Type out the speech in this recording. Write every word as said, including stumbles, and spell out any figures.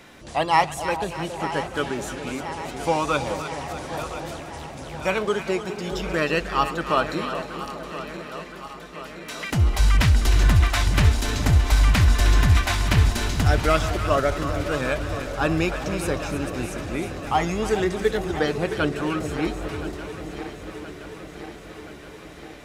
and acts like a heat protector basically for the hair. Then I'm going to take the T G Meredith after party. I brush the product into the hair and make two sections basically. I use a little bit of the Bedhead Control Freak.